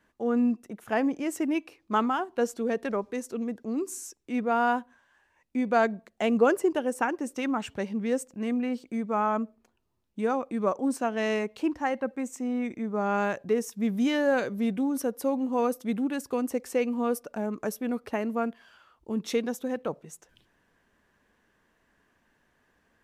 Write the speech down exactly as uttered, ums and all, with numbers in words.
Und ich freue mich irrsinnig, Mama, dass du heute da bist und mit uns über, über ein ganz interessantes Thema sprechen wirst, nämlich über, ja, über unsere Kindheit ein bisschen, über das, wie wir, wie du uns erzogen hast, wie du das Ganze gesehen hast, ähm, als wir noch klein waren. Und schön, dass du heute da bist.